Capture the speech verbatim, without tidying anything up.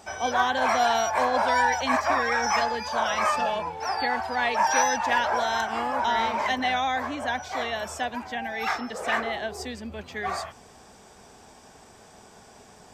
a lot of the older interior village lines, so Gareth Wright, George Atla, oh, um, and they are, he's actually a seventh generation descendant of Susan Butcher's